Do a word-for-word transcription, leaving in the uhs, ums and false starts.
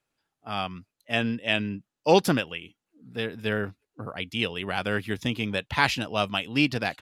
Um, and and ultimately, they're, they're, or ideally rather, you're thinking that passionate love might lead to that